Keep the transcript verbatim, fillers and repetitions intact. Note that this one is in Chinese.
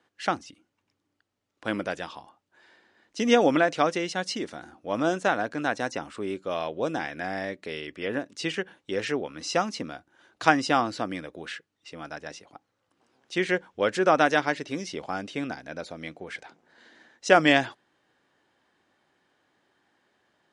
上集。朋友们大家好，今天我们来调节一下气氛，我们再来跟大家讲述一个我奶奶给别人，其实也是我们乡亲们看相算命的故事，希望大家喜欢。其实我知道大家还是挺喜欢听奶奶的算命故事的。下面